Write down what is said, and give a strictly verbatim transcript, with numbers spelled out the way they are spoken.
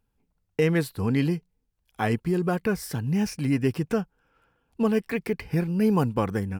MS धोनीले आइपिएलबाट सन्यास लिएदेखि त मलाई क्रिकेट हेर्नै मन पर्दैन।